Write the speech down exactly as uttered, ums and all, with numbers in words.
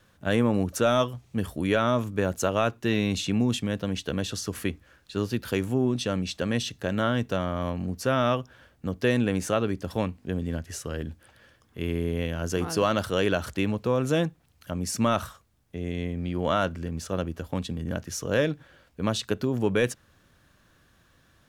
האם המוצר מחויב בהצהרת שימוש מאת המשתמש הסופי, שזאת התחייבות שהמשתמש שקנה את המוצר נותן למשרד הביטחון במדינת ישראל. אז היצואן אחראי להחתים אותו על זה, המסמך מיועד למשרד הביטחון של מדינת ישראל, ומה שכתוב בו בעצם